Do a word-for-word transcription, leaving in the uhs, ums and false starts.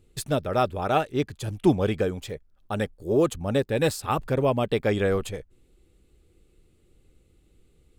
ઈસના દડા દ્વારા એક જંતુ મરી ગયું છે અને કોચ મને તેને સાફ કરવા માટે કહી રહ્યો છે.